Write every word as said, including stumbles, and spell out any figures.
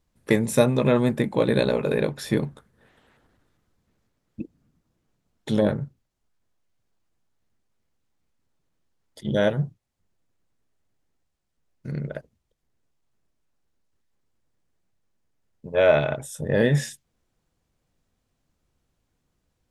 pensando realmente cuál era la verdadera opción. Claro, claro. Mm, Ya, ya ves.